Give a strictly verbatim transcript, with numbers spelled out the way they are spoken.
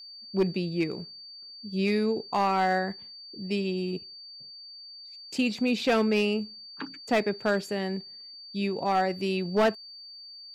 would be you. You are the teach me, show me type of person. You are the what